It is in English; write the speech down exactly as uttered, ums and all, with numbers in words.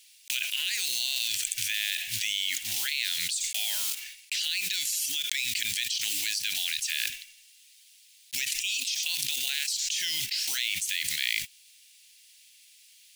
But I love that the Rams are kind of flipping conventional wisdom on its head. With each of the last two trades they've made,